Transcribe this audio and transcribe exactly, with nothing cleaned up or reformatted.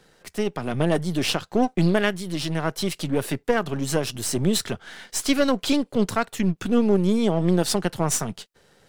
Par la maladie de Charcot, une maladie dégénérative qui lui a fait perdre l'usage de ses muscles, Stephen Hawking contracte une pneumonie en mille neuf cent quatre-vingt-cinq.